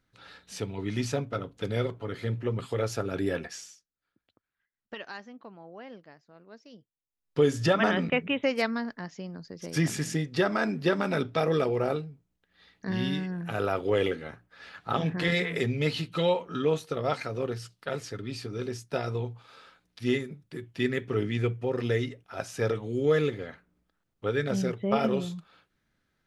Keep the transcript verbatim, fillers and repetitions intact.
Se movilizan para obtener, por ejemplo, mejoras salariales. Pero hacen como huelgas o algo así. Pues llaman. Bueno, es que aquí se llama así, no sé si hay Sí, sí, también. sí, llaman, llaman al paro laboral y Ah, a la huelga. ajá. Aunque en México los trabajadores al servicio del Estado tien- te- tiene prohibido por ley hacer huelga. Pueden ¿En hacer paros, serio?